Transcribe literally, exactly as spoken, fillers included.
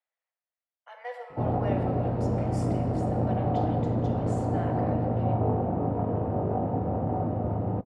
I'm never more aware of a whimsical steps than when I'm trying to enjoy a snack or a drink.